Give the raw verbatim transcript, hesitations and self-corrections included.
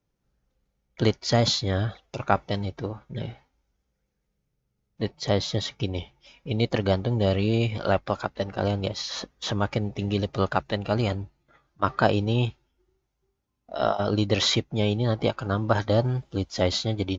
lead size-nya per kapten itu. Nah, lead size-nya segini. Ini tergantung dari level kapten kalian ya. Semakin tinggi level kapten kalian, maka ini uh, leadership-nya ini nanti akan nambah dan lead size-nya jadi